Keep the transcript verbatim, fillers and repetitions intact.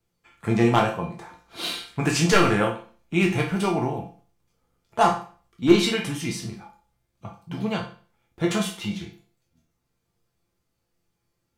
굉장히 많을 겁니다. 근데 진짜 그래요. 이게 대표적으로 딱 예시를 들 수 있습니다. 아, 누구냐? 배철수 티지.